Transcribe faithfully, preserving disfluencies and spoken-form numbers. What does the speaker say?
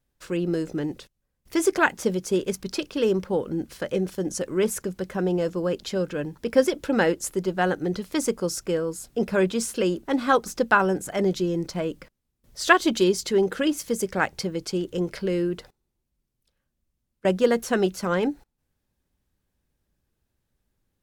free movement. Physical activity is particularly important for infants at risk of becoming overweight children because it promotes the development of physical skills, encourages sleep, and helps to balance energy intake. Strategies to increase physical activity include regular tummy time,